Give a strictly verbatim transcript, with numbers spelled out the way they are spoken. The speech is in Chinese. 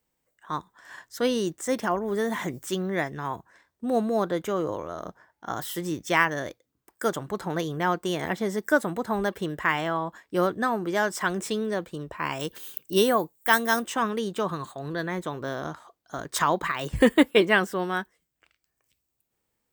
好，所以这条路真的很惊人哦，默默的就有了呃十几家的各种不同的饮料店，而且是各种不同的品牌哦，有那种比较常青的品牌，也有刚刚创立就很红的那种的呃潮牌，可以这样说吗？